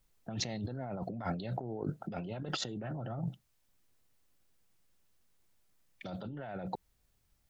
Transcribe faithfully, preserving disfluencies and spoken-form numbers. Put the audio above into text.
Đan sen tính ra là cũng bằng giá cô bằng giá Pepsi bán ở đó, là tính ra là